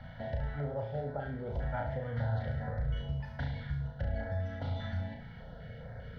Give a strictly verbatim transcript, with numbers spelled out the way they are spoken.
uh, over the whole bandwidth of that four miles per hour.